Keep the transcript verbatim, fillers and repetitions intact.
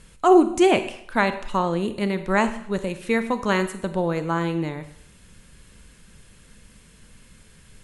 "Oh, Dick!" cried Polly in a breath with a fearful glance at the boy lying there.